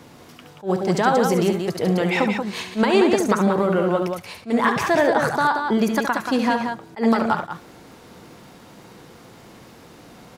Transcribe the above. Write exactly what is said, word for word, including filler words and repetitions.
هو التجاوز اللي يثبت أنه الحب ما ينقص مع مرور الوقت من أكثر الأخطاء اللي تقع فيها المرأة.